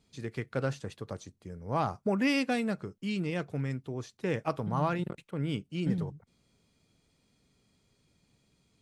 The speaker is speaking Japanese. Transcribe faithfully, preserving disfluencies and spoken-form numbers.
で結果出した人たちっていうのは、もう例外なくいいねやコメントをして、あと周りの人にいいねとか、